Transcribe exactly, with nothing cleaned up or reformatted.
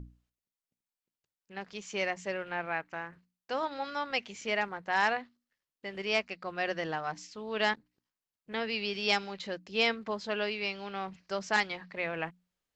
No quisiera ser una rata. Todo el mundo me quisiera matar. Tendría que comer de la basura. No viviría mucho tiempo. Solo viven unos dos años, creo. La...